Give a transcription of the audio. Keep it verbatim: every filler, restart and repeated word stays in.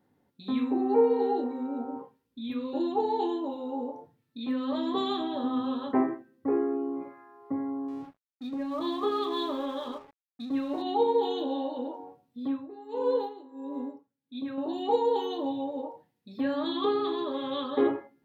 You, you, you, you, you, you, you, you.